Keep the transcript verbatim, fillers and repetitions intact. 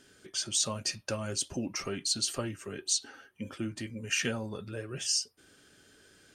Critics have cited Dyer's portraits as favourites, including Michel Leiris.